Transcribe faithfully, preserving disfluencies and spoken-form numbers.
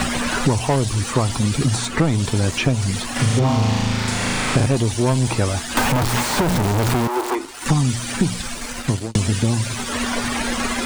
were horribly frightened and strained to their chains. The head of one killer must certainly have been within five feet of one of the dogs.